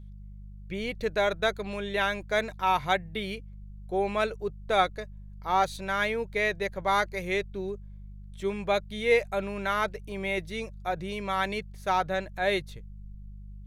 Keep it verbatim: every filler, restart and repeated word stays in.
पीठ दर्दक मूल्याङ्कन आ हड्डी, कोमल ऊतक आ स्नायुकेँ देखबाक हेतु चुम्बकीय अनुनाद इमेजिंग अधिमानित साधन अछि।